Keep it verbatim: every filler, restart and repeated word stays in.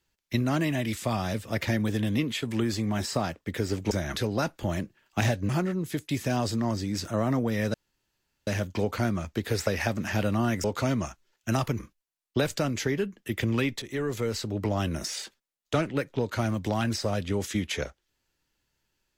In nineteen eighty-five, I came within an inch of losing my sight because of glaucoma. Till that point, I had one hundred fifty thousand Aussies are unaware that they have glaucoma because they haven't had an eye glaucoma. And up and left untreated, it can lead to irreversible blindness. Don't let glaucoma blindside your future.